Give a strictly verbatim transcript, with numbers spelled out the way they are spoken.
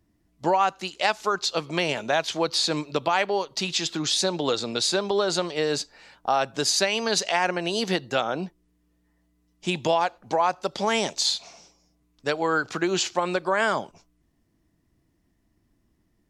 brought the efforts of man. That's what sim- the Bible teaches through symbolism. The symbolism is uh, the same as Adam and Eve had done. He bought, brought the plants that were produced from the ground.